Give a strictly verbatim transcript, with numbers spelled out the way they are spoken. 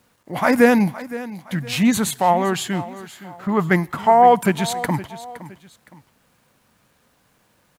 Why then do Jesus followers who, who have been called to just completely